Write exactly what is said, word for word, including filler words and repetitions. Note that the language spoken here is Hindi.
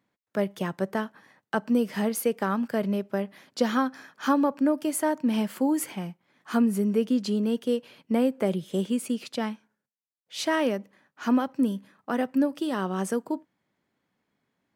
पर क्या पता अपने घर से काम करने पर, जहाँ हम अपनों के साथ महफूज हैं, हम जिंदगी जीने के नए तरीके ही सीख जाएं। शायद हम अपनी और अपनों की आवाज़ों को